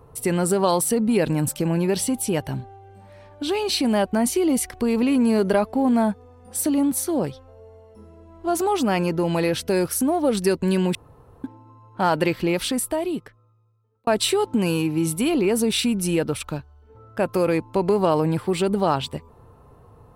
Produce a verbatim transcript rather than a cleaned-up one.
назывался Бернинским университетом, женщины относились к появлению дракона с линцой. Возможно, они думали, что их снова ждет не мужчина, а одряхлевший старик, почетный и везде лезущий дедушка, который побывал у них уже дважды.